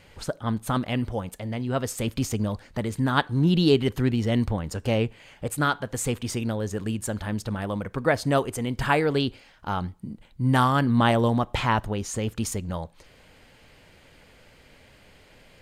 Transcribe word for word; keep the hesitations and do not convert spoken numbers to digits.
um, some endpoints, and then you have a safety signal that is not mediated through these endpoints, okay? It's not that the safety signal is it leads sometimes to myeloma to progress. No, it's an entirely um, non-myeloma pathway safety signal.